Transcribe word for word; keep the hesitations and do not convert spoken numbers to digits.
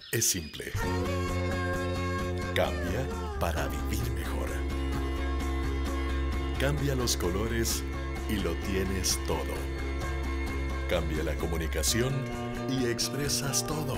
Es simple. Cambia para vivir mejor. Cambia los colores y lo tienes todo. Cambia la comunicación y expresas todo.